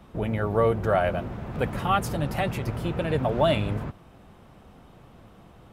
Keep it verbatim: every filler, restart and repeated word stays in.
when you're road driving. The constant attention to keeping it in the lane